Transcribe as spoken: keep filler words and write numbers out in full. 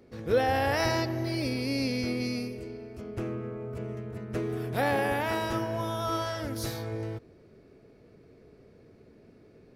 like me. I